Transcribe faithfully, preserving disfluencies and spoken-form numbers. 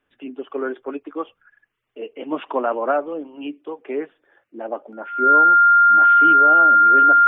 distintos colores políticos, eh, hemos colaborado en un hito que es la vacunación masiva a nivel nacional